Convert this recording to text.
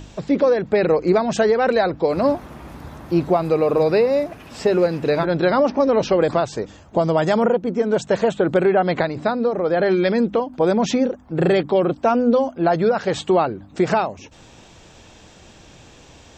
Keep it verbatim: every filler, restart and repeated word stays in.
hocico del perro y vamos a llevarle al cono y cuando lo rodee se lo entregamos. Lo entregamos cuando lo sobrepase. Cuando vayamos repitiendo este gesto, el perro irá mecanizando, rodear el elemento, podemos ir recortando la ayuda gestual. Fijaos.